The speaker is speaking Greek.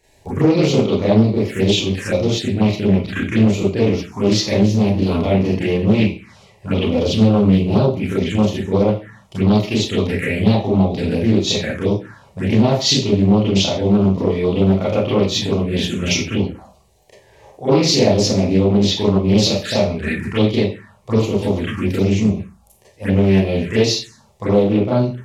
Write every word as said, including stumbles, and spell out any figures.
Ο πρόεδρος Ερντογάν είπε χθες ότι θα δώσει τη μάχη των Φιλιππίνων στο τέλος, χωρίς κανείς να αντιλαμβάνεται τι εννοεί, ενώ τον περασμένο μήνα ο πληθωρισμός στη χώρα τιμάθηκε στο δεκαεννιά κόμμα ογδόντα δύο τοις εκατό με την αύξηση των τιμών των εισαγόμενων προϊόντων να κατατρώει τις οικονομίες του Μεσοτού. Όλες οι άλλες αναδυόμενες οικονομίες αυξάνονται επιτόκια προς το φόβο του πληθωρισμού, ενώ οι αναλυτές προέβλεπαν